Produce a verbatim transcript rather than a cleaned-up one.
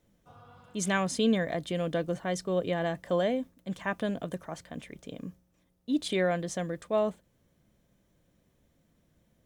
He's now a senior at Juneau Douglas High School, Yada, Calais, and captain of the cross-country team. Each year on December twelfth,